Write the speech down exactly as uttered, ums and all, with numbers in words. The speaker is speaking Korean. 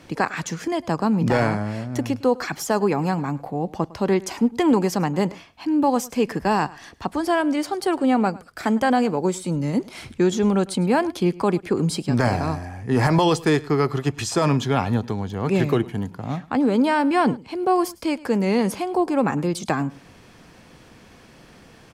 가 아주 흔했다고 합니다. 네. 특히 또 값싸고 영양 많고 버터를 잔뜩 녹여서 만든 햄버거 스테이크가 바쁜 사람들이 선체로 그냥 막 간단하게 먹을 수 있는 요즘으로 치면 길거리표 음식이었대요. 네. 이 햄버거 스테이크가 그렇게 비싼 음식은 아니었던 거죠. 네. 길거리표니까. 아니 왜냐하면 햄버거 스테이크는 생고기로 만들지도 않고